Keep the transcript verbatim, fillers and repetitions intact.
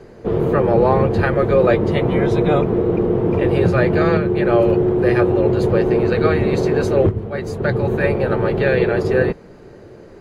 from a long time ago, like ten years ago. And he's like, oh, you know, they have a little display thing. He's like, oh, you see this little white speckle thing? And I'm like, yeah, you know, I see that.